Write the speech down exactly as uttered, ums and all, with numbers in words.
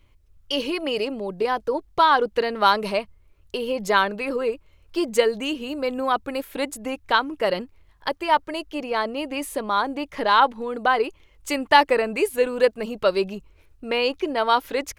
ਇਹ ਮੇਰੇ ਮੋਢਿਆਂ ਤੋਂ ਭਾਰ ਉਤਰਨ ਵਾਂਗ ਹੈ, ਇਹ ਜਾਣਦੇ ਹੋਏ ਕੀ ਜਲਦੀ ਹੀ ਮੈਨੂੰ ਆਪਣੇ ਫਰਿੱਜ ਦੇ ਕੰਮ ਕਰਨ ਅਤੇ ਆਪਣੇ ਕਰਿਆਨੇ ਦੇ ਸਮਾਨ ਦੇ ਖ਼ਰਾਬ ਹੋਣ ਬਾਰੇ ਚਿੰਤਾ ਕਰਨ ਦੀ ਜ਼ਰੂਰਤ ਨਹੀਂ ਪਵੇਗੀ। ਮੈਂ ਇੱਕ ਨਵਾਂ ਫਰਿੱਜ